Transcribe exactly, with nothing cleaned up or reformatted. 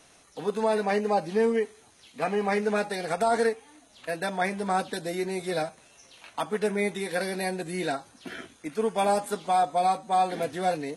ඔබතුමාගේ මහින්ද මහා දිනෙව්වේ ගමේ මහින්ද මහත්තයා ගැන කතා කරේ. දැන් මහින්ද මහත්තයා දෙයියනේ කියලා අපිට මේ ටික කරගෙන යන්න දීලා ඉතුරු පළාත් පළාත් පාලන මැතිවරණේ